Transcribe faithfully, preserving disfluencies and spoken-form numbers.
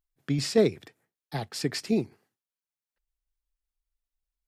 Be saved. Acts sixteen.